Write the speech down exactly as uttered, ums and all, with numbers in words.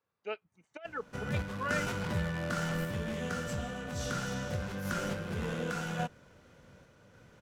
The, the Thunder break break.